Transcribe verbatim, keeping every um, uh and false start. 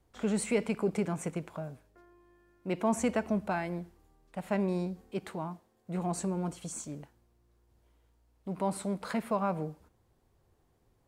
que je suis à tes côtés dans cette épreuve. Mes pensées t'accompagnent, ta famille et toi, durant ce moment difficile. Nous pensons très fort à vous.